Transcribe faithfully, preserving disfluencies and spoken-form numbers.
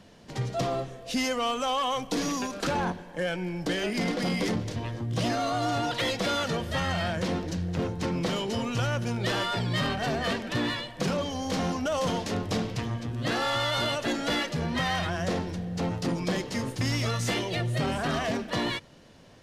Here along to cry, and baby, you ain't gonna find no loving like mine. No, no, loving like mine will make you feel so fine.